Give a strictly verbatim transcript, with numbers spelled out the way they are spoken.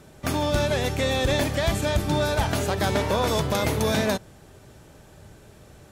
Puede querer que se pueda, sácalo todo pa' afuera.